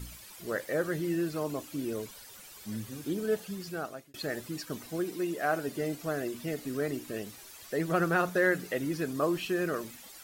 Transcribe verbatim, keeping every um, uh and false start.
wherever he is on the field, mm-hmm. even if he's not, like you're saying, if he's completely out of the game plan and he can't do anything, they run him out there and he's in motion or